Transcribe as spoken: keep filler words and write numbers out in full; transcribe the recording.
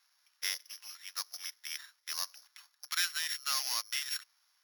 é induzido a cometer pelo adulto. O presidente da O A B